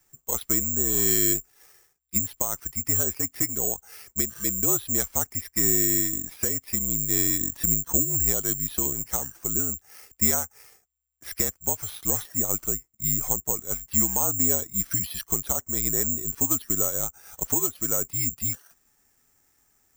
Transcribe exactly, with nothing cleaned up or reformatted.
hvor spændende øh, indspark, fordi det havde jeg slet ikke tænkt over. Men, men noget, som jeg faktisk øh, sagde til min, øh, til min kone her, da vi så en kamp forleden, det er, skat, hvorfor slås de aldrig i håndbold? Altså, de er jo meget mere i fysisk kontakt med hinanden, end fodboldspillere er. Og fodboldspillere, de, de